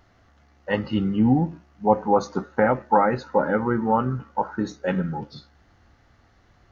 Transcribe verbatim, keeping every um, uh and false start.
And he knew what was the fair price for every one of his animals.